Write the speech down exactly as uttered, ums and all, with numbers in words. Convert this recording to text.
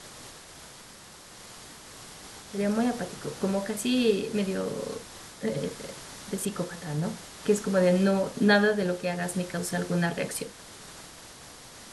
Sería muy apático, como casi medio eh, de psicópata, ¿no? Que es como de no, nada de lo que hagas me causa alguna reacción.